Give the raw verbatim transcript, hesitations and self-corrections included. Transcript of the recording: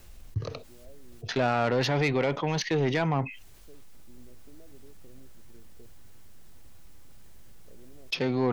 Claro, esa figura, ¿cómo es que se llama? Seguro.